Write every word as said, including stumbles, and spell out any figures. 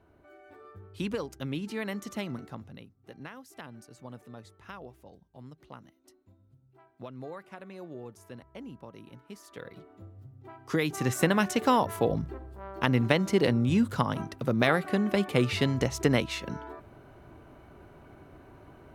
He built a media and entertainment company that now stands as one of the most powerful on the planet. Won more Academy Awards than anybody in history. Created a cinematic art form and invented a new kind of American vacation destination.